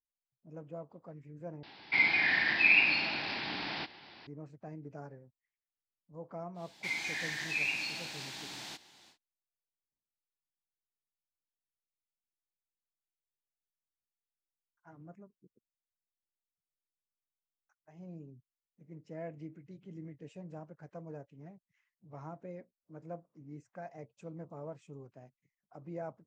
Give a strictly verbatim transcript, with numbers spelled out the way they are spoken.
मतलब जो आपको कंफ्यूजन है, दिनों से टाइम बिता रहे हो, वो काम आप कुछ सेकंड्स में कर सकते हो, तो हाँ मतलब नहीं, लेकिन चैट जीपीटी की लिमिटेशन जहाँ पे खत्म हो जाती है, वहां पे मतलब ये इसका एक्चुअल में पावर शुरू होता है। अभी आप